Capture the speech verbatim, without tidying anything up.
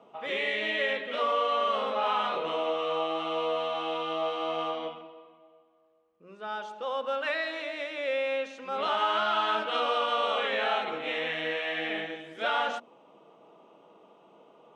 Zašto bliš mlado jak gnjev, zašto